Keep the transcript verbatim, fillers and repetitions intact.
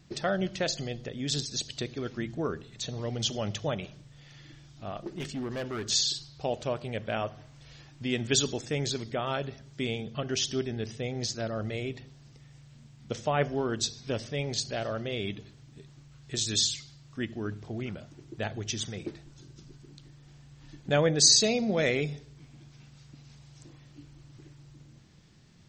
the entire New Testament that uses this particular Greek word. It's in Romans one twenty. Uh, if you remember, it's Paul talking about the invisible things of God being understood in the things that are made. The five words, the things that are made, is this Greek word poema, that which is made. Now, in the same way,